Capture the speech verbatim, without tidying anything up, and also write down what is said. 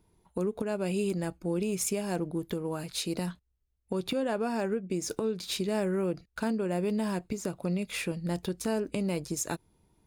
orikuraba haihi na poriisi aha ruguuto rwa Kira. Otyo oraba aha Ruby's Old Kira Road kandi orabe n'aha Pizza Connection na Total Energies